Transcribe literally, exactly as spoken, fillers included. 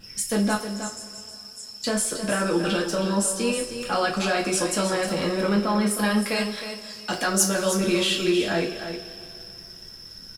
Stand-up. Čas práve udržateľnosti, ale akože aj tej sociálnej a tej environmentálnej stránke. A tam sme veľmi riešili aj, aj